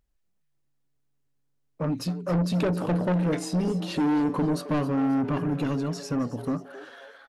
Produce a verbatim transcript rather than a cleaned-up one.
Un petit, un petit quatre trois trois classique, et on commence par, euh, par le gardien, si ça va pour toi.